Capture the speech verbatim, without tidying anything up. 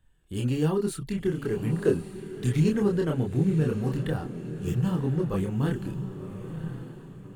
எங்கேயாவது சுத்திட்டு இருக்கிற விண்கல் திடீர்னு வந்து நம்ம பூமி மேல மோதிட்டா என்ன ஆகும்னு பயமா இருக்கு.